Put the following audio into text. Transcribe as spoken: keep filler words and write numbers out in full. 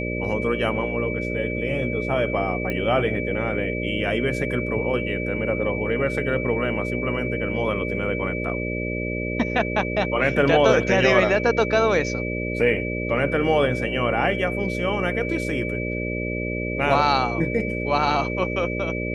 nosotros llamamos lo que sea el cliente, ¿sabes? Para pa ayudarle, gestionarle. Y hay veces que el problema, oye, te, mira, te lo juro, hay veces que el problema simplemente que el modem lo tiene desconectado. Conecta el modem, señora. ¿De verdad te ha tocado eso? Sí, conecta el modem, señora. Ay, ya funciona, ¿qué tú hiciste? Nada. Wow, wow.